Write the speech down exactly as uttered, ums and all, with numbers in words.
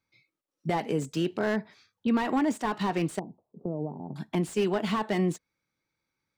that is deeper, you might want to stop having sex for a while and see what happens